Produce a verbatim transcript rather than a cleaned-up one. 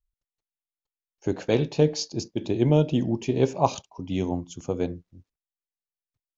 Für Quelltext ist bitte immer die U T F acht Kodierung zu verwenden.